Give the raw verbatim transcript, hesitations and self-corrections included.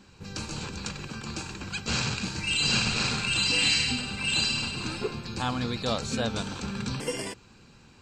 How many we got? Seven.